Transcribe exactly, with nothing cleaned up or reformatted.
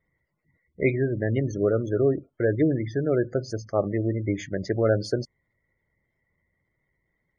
Igdud dan imezwura amezruy ula d yiwen deg-sen ur yeṭṭif seg tqerniwin i d-yecban tiwwura-nsen.